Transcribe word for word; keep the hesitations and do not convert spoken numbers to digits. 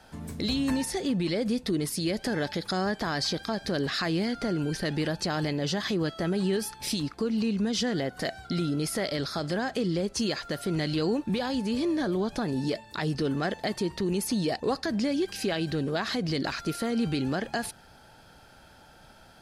لنساء بلاد التونسيات الرقيقات عاشقات الحياة المثابرة على النجاح والتميز في كل المجالات، لنساء الخضراء التي يحتفلن اليوم بعيدهن الوطني عيد المرأة التونسية، وقد لا يكفي عيد واحد للاحتفال بالمرأة